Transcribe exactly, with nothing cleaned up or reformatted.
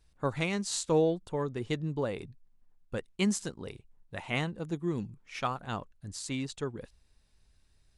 Her hand stole toward the hidden blade, but instantly the hand of the groom shot out and seized her wrist.